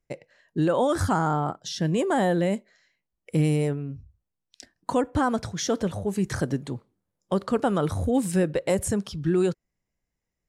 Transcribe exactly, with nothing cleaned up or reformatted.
לאורך השנים האלה, כל פעם התחושות הלכו והתחדדו. עוד כל פעם הלכו ובעצם קיבלו יותר.